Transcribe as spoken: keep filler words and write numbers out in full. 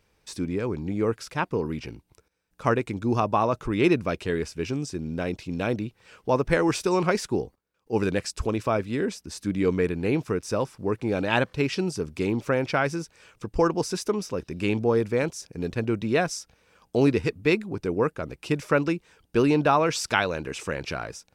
studio in New York's Capital Region. Kartik and Guha Bala created Vicarious Visions in nineteen ninety while the pair were still in high school. Over the next twenty-five years, the studio made a name for itself working on adaptations of game franchises for portable systems like the Game Boy Advance and Nintendo D S, only to hit big with their work on the kid-friendly billion-dollar Skylanders franchise.